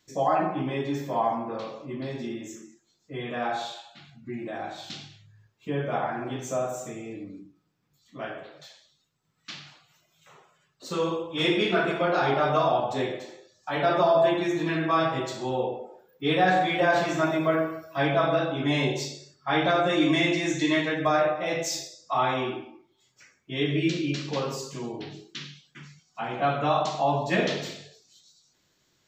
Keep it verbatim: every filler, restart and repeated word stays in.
point image is formed, the image is A dash, B dash. Here the angles are same, like that. So A B nothing but height of the object. Height of the object is denoted by H O. A dash, B dash is nothing but height of the image. Height of the image is denoted by H I. A B equals to height of the object